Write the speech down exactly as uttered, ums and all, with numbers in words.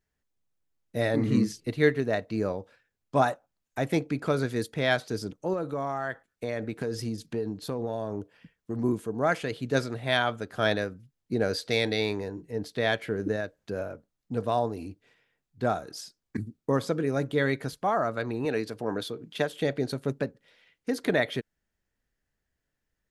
And mm-hmm. he's adhered to that deal. But I think because of his past as an oligarch and because he's been so long removed from Russia, he doesn't have the kind of, you know, standing and, and stature that uh, Navalny does. Or somebody like Garry Kasparov. I mean, you know, he's a former chess champion and so forth, but his connection